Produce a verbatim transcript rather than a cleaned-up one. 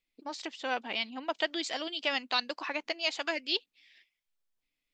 مصر بسببها. يعني هم ابتدوا يسألوني كمان انتوا عندكم حاجات تانية شبه دي.